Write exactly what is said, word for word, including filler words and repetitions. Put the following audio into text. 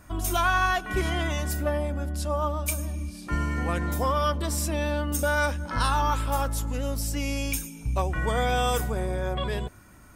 Like kids play with toys. One warm December, our hearts will see a world where men